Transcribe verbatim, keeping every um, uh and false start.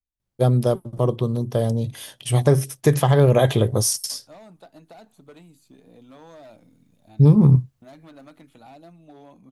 جامدة برضو ان انت يعني مش محتاج تدفع حاجة غير اكلك بس. اه، انت انت قاعد في باريس اللي هو يعني مم. من اجمل الاماكن في العالم.